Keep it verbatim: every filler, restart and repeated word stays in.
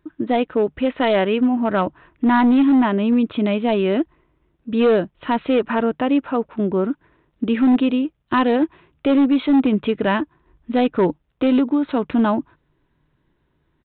जायखौ पेशायारि महराव नानी होननानै मिथिनाय जायो। बियो सासे भारतारि फावखुंगुर, दिहुनगिरि आरो टेलिभिजन दिन्थिग्रा, जायखौ तेलुगु सावथुनाव